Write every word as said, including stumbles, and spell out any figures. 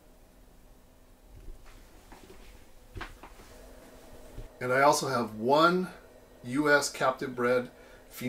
And I also have one U S captive bred